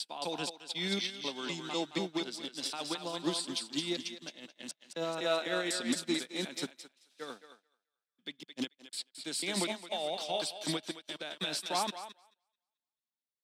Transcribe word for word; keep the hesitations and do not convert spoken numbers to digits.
told us you will be with us. I went on Bruce and Judea and areas of the into the earth. Begin this with all, with that promise.